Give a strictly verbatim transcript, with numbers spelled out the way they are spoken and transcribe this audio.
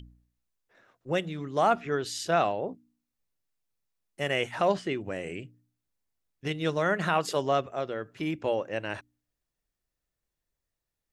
When you love yourself in a healthy way, then you learn how to love other people in a